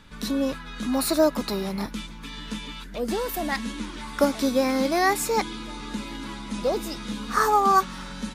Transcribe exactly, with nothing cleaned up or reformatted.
君、面白いこと言うね。お嬢様。ご機嫌うるわしい。ドジ。はお。